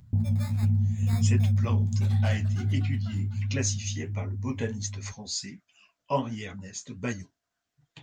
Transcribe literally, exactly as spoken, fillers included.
Cette plante a été étudiée et classifiée par le botaniste français Henri-Ernest Bayon.